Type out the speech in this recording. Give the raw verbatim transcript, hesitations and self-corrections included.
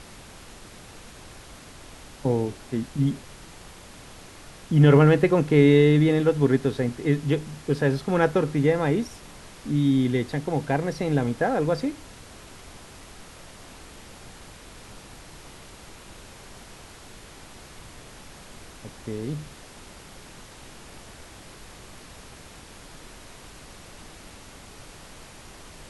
Ok. Y, y normalmente ¿con qué vienen los burritos? O sea, ent- eh, yo- o sea, eso es como una tortilla de maíz y le echan como carnes en la mitad, algo así. Ok.